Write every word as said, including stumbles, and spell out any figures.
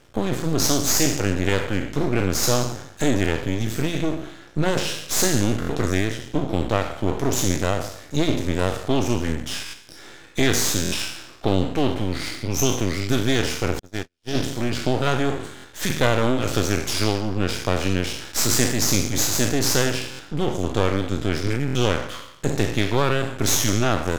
com informação sempre em direto e programação em direto e diferido, mas sem nunca perder o contacto, a proximidade e a intimidade com os ouvintes. Esses, com todos os outros deveres para fazer gente feliz com o rádio, ficaram a fazer tijolo nas páginas sessenta e cinco e sessenta e seis do relatório de dois mil e dezoito. Até que agora, pressionada